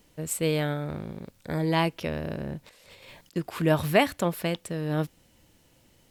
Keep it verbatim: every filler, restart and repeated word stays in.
C'est un, un lac euh, de couleur verte, en fait, euh, un